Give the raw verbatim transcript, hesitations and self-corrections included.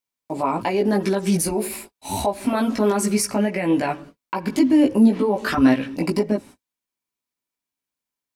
A jednak dla widzów Hoffman to nazwisko legenda. A gdyby nie było kamer, gdyby